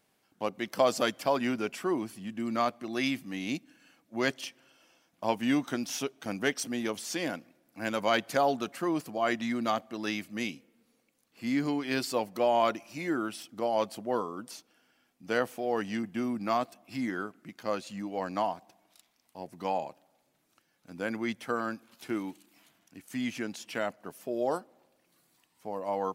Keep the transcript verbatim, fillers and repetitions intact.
But because I tell you the truth, you do not believe me, which of you cons- convicts me of sin? And if I tell the truth, why do you not believe me? He who is of God hears God's words. Therefore you do not hear, because you are not of God. And then we turn to Ephesians chapter four for our